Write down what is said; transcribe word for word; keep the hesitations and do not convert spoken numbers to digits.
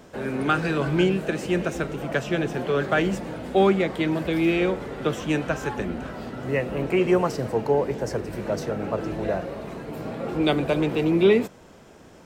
Más de dos mil trescientas certificaciones en todo el país, hoy aquí en Montevideo doscientas setenta. Bien, ¿en qué idioma se enfocó esta certificación en particular? Fundamentalmente en inglés.